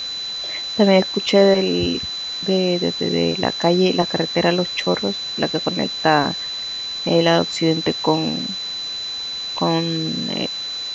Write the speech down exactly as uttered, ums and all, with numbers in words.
También escuché del, de, de, de, de la calle, la carretera Los Chorros, la que conecta el occidente con, con eh,